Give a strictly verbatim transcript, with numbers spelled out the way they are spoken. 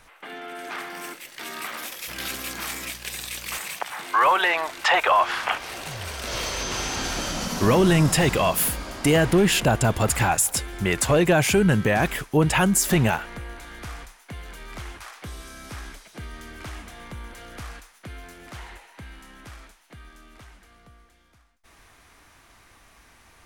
Rolling Takeoff. Rolling Takeoff, der Durchstarter-Podcast mit Holger Schönenberg und Hans Finger.